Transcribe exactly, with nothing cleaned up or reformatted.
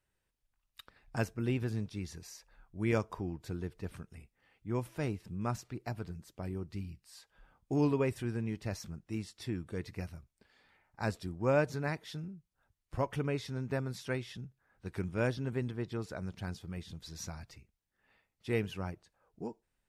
As believers in Jesus, we are called to live differently. Your faith must be evidenced by your deeds. All the way through the New Testament, these two go together, as do words and action, proclamation and demonstration, the conversion of individuals, and the transformation of society. James writes, what